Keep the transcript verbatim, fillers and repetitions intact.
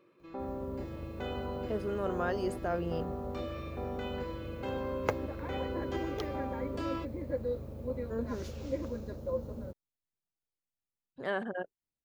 Eso es normal y está bien. Uh-huh. Ajá.